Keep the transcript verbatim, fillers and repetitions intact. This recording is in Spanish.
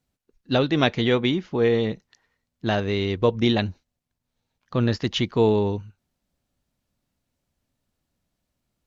La última que yo vi fue la de Bob Dylan, con este chico.